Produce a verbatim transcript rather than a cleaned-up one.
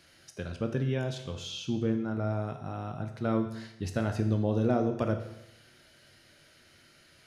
de las baterías, los suben a la, a, al cloud y están haciendo modelado para